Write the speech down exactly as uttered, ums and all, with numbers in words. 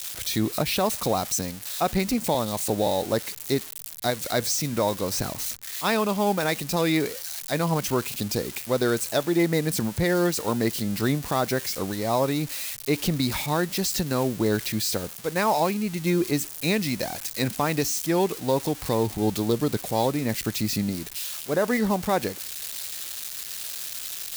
to a shelf collapsing, a painting falling off the wall. Like it, I've I've seen it all go south. I own a home, and I can tell you, I know how much work it can take. Whether it's everyday maintenance and repairs or making dream projects a reality, it can be hard just to know where to start. But now all you need to do is Angie that and find a skilled local pro who will deliver the quality and expertise you need. Whatever your home project,